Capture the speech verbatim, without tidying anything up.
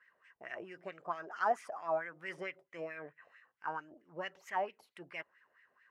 Uh, you can call us or visit their um, website to get